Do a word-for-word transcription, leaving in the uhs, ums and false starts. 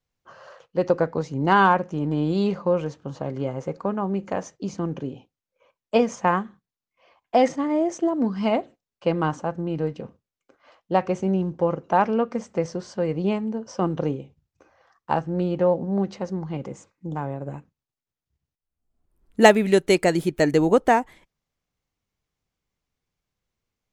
Le toca cocinar, tiene hijos, responsabilidades económicas y sonríe. Esa, esa es la mujer que más admiro yo, la que sin importar lo que esté sucediendo, sonríe. Admiro muchas mujeres, la verdad. La Biblioteca Digital de Bogotá